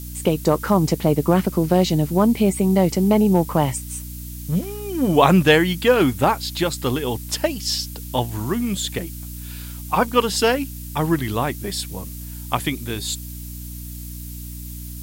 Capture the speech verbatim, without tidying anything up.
Escape dot com to play the graphical version of One Piercing Note and many more quests. Ooh, and there you go. That's just a little taste of RuneScape. I've got to say, I really like this one. I think there's